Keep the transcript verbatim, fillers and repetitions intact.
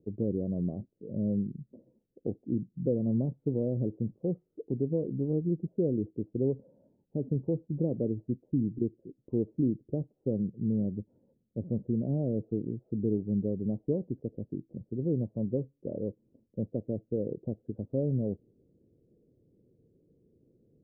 på början av mars. Och i början av mars så var jag i Helsingfors, och det var, det var lite surrealistiskt, för då Helsingfors drabbades ju tydligt på flygplatsen med, eftersom Finnair är så, så beroende av den asiatiska trafiken. Så det var ju nästan dött där, och den stackars taxichauffören och